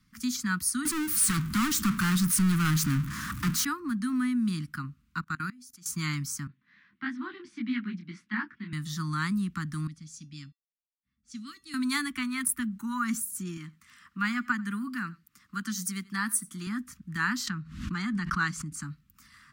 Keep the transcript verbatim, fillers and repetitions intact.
Фактично обсудим все то, что кажется неважным, о чем мы думаем мельком, а порой стесняемся. Позволим себе быть бестактными в желании подумать о себе. Сегодня у меня наконец-то гости. Моя подруга, вот уже девятнадцать лет, Даша, моя одноклассница.